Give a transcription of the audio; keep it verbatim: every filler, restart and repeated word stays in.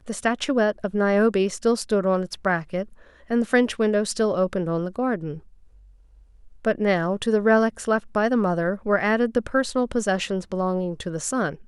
The statuette of Niobe still stood on its bracket, and the French window still opened on the garden. But now, to the relics left by the mother, were added the personal possessions belonging to the son.